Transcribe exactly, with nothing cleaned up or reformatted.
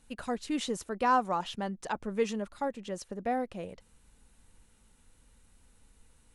cartouches for Gavroche meant a provision of cartridges for the barricade.